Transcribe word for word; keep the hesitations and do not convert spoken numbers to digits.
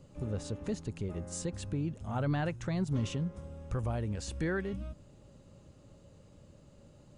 with a sophisticated six-speed automatic transmission, providing a spirited,